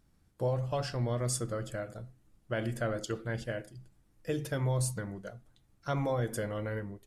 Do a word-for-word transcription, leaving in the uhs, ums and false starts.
بارها شما را صدا کردم ولی توجه نکردید. التماس نمودم اما اعتنا ننمودید.